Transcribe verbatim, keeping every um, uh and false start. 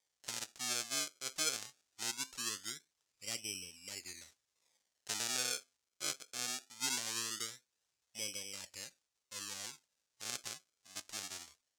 Tarpuyagu otua negi puyagu rabolo mangina. Kendene en gima wende mondo ng'ate onyal ng'ato gitiendene.